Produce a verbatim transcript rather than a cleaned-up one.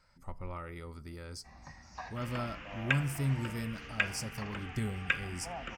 popularity over the years. However, one thing within uh, the sector what you're doing is